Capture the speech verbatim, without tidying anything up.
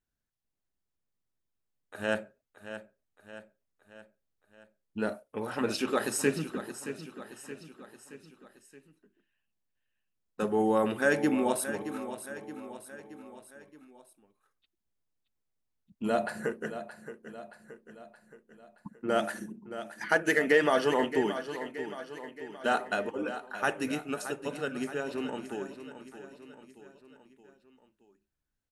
ها. ها. ها. ها. ها. لا، هو احمد الشيخ واحد صفر. طب هو مهاجم واسمر؟ لا. لا. لا. لا. لا. لا. حد كان جاي مع جون انطوي؟ لا، بقول لك حد جه في نفس الفترة اللي جه فيها جون انطوي.